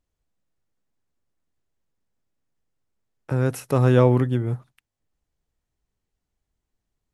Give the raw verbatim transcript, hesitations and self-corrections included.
Evet, daha yavru gibi.